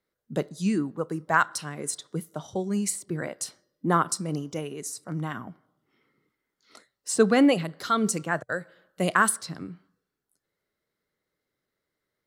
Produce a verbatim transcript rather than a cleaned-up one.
but you will be baptized with the Holy Spirit not many days from now." So when they had come together, they asked him,